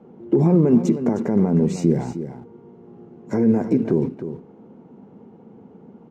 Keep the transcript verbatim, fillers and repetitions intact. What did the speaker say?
Tuhan menciptakan manusia. Karena itu